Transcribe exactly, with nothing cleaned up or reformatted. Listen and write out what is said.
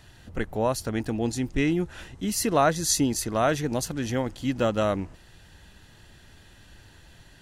precoce, também tem um bom desempenho. E silagem, sim, silagem, nossa região aqui da... da